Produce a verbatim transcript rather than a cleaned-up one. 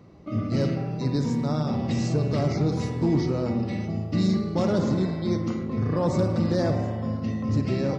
Нет, не весна, все та же стужа, и морозильник Розенлев тебе